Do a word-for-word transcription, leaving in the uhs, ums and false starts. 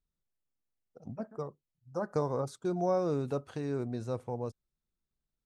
D'accord. D'accord. Est-ce que moi, euh, d'après euh, mes informations,